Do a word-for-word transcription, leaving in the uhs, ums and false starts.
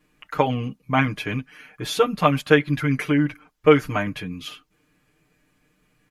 Kong Mountain is sometimes taken to include both mountains.